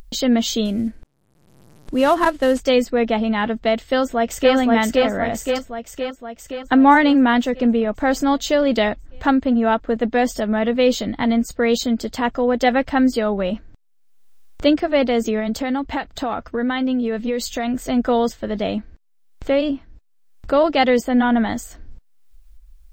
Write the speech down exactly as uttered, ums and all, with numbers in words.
machine. We all have those days where getting out of bed feels like scaling Mount Everest. A morning mantra can be your personal cheerleader, pumping you up with a burst of motivation and inspiration to tackle whatever comes your way. Think of it as your internal pep talk, reminding you of your strengths and goals for the day. three. Goal Getters Anonymous.